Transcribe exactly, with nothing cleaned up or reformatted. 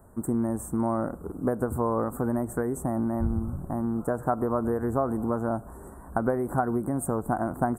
Fitness more better for, for the next race, and, and, and just happy about the result. It was a, a very hard weekend, so th thanks